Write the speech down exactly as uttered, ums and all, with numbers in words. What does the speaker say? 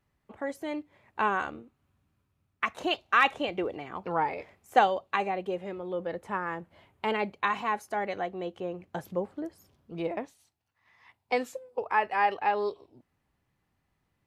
person, um, I can't, I can't do it now. Right. So I got to give him a little bit of time. And I, I have started like making us both lists. Yes. And so I, I, I